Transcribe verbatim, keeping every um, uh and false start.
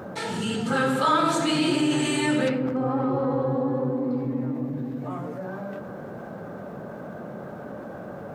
He performs miracles.